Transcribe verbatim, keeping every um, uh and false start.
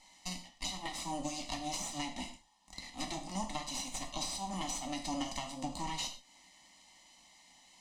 že nefungují ani sliby. V dubnu dva tisíce osm na summitu NATO v Bukurešti